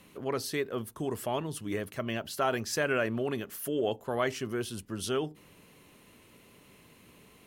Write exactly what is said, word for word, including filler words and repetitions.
What a set of quarterfinals we have coming up, starting Saturday morning at four, Croatia versus Brazil.